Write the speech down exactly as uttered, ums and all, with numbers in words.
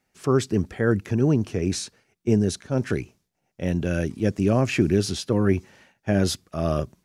first impaired canoeing case in this country. And uh, yet the offshoot is the story has uh,